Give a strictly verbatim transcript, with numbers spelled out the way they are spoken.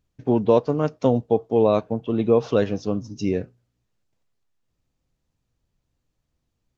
Tipo, o Dota não é tão popular quanto o League of Legends hoje em dia.